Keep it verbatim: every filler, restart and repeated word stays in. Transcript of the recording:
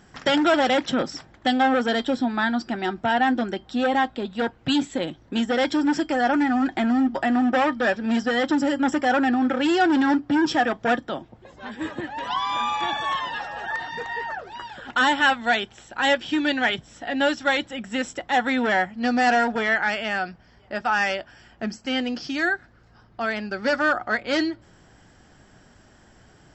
Tengo derechos. Tengo los derechos humanos que me amparan donde quiera que yo pise. Mis derechos no se quedaron en un, en un, en un border. Mis derechos no se quedaron en un río ni en un pinche aeropuerto. I have rights. I have human rights. And those rights exist everywhere, no matter where I am. If I am standing here or in the river or in